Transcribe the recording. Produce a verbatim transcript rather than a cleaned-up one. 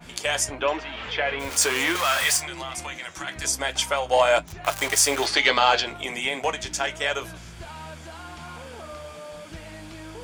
Cass and Domsy chatting to you. Uh, Essendon last week in a practice match fell by, a, I think, a single-figure margin in the end. What did you take out of